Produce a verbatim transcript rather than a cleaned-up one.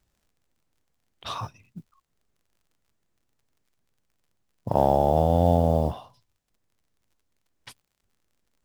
はい。ああ。